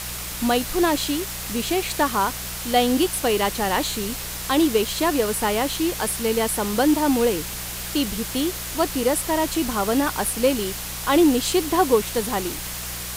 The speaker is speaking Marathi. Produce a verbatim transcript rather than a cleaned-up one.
मैथुनाशी, विशेषतः लैंगिक स्वैराचाराशी आणि वेश्याव्यवसायाशी असलेल्या संबंधामुळे ती भीती व तिरस्काराची भावना असलेली आणि निषिद्ध गोष्ट झाली.